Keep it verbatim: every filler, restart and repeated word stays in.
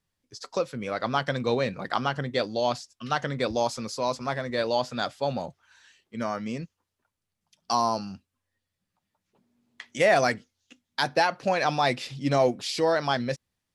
it's the clip for me. Like, I'm not going to go in. Like, I'm not going to get lost. I'm not going to get lost in the sauce. I'm not going to get lost in that FOMO. You know what I mean? Um, yeah, like, at that point, I'm like, you know, sure, am I missing